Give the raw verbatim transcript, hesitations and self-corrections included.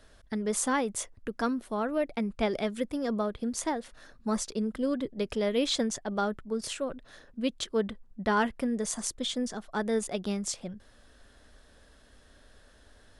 And besides, to come forward and tell everything about himself must include declarations about Bulstrode, which would darken the suspicions of others against him.